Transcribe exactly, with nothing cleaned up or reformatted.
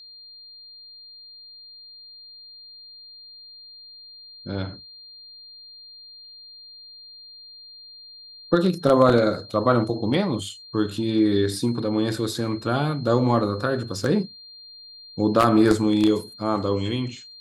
É. Por que que trabalha, trabalha um pouco menos? Porque cinco da manhã, se você entrar, dá uma hora da tarde para sair? Ou dá mesmo e eu. Ah, dá uma e vinte?